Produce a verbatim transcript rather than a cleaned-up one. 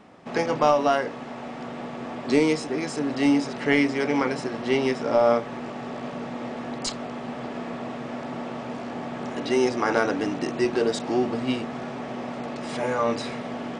Think about like genius. They consider genius is crazy, or they might consider genius. Uh, a genius might not have been did good in school, but he found